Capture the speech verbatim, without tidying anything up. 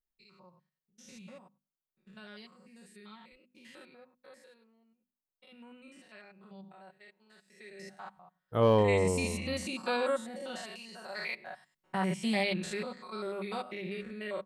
Dijo, sí, yo. La había cogido su imagen y salió pues, en, un, en un Instagram como para hacer una especie de estafa. De sí, de cinco euros en la tarjeta. Decía él, dijo, cuando lo vio, eh, primero